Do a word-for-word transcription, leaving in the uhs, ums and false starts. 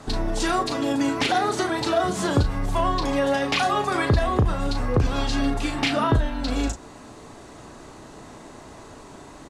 You're pulling me closer and closer, for me like over and over, 'cause you keep calling me.